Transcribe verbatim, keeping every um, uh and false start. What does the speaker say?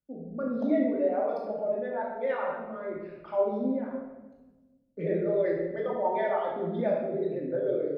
มันเหี้ยอยู่แล้วเราจะมองในแง่แง่ร้ายทำไมเขาเหี้ยเห็นเลยไม่ต้องมองแง่ร้ายคือเหี้ยคือเห็นเห็นได้เลย